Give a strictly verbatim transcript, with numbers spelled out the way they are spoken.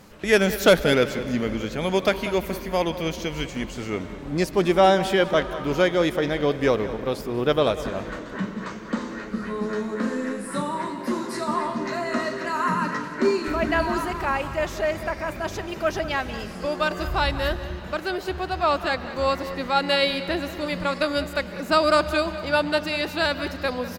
Jeden z trzech najlepszych dni mego życia, no bo takiego festiwalu to jeszcze w życiu nie przeżyłem. Nie spodziewałem się tak dużego i fajnego odbioru, po prostu rewelacja. Fajna muzyka i też jest taka z naszymi korzeniami. Był bardzo fajny. Bardzo mi się podobało to, jak było zaśpiewane i ten zespół mnie, prawdę mówiąc, tak zauroczył i mam nadzieję, że wyjdzie temu zespołowi.